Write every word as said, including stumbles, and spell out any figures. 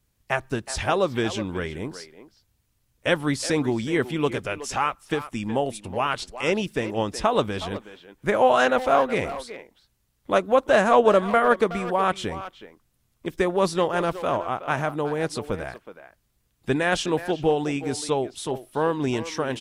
at the television ratings. Every single year, if you look at the top fifty most watched anything on television, they're all N F L games. Like, what the hell would America be watching if there was no N F L? I, I have no answer for that. The National Football League is so so firmly entrenched